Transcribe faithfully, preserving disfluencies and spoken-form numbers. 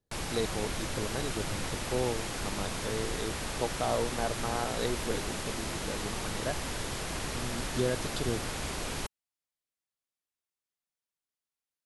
complejo y por lo menos yo que me tocó, jamás he, he tocado un arma de fuego, por decirlo de alguna manera. Y ahora te quiero